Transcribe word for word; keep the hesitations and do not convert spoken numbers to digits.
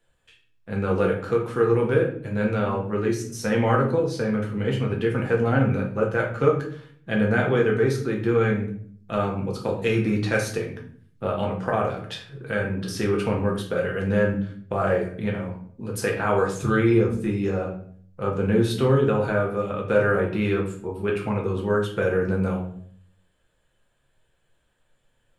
and they'll let it cook for a little bit, and then they'll release the same article, the same information with a different headline, and then let that cook. And in that way, they're basically doing um, what's called A B testing uh, on a product, and to see which one works better. And then by, you know, let's say hour three of the uh, of the news story, they'll have a, a better idea of, of which one of those works better, and then they'll